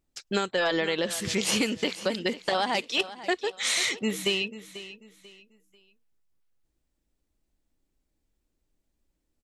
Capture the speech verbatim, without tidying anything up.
No te valoré lo suficiente cuando estabas aquí. Sí.